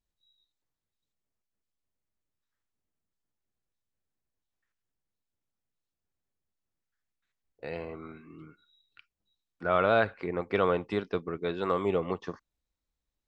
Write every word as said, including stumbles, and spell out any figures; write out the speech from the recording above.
Em, la verdad es que no quiero mentirte porque yo no miro mucho.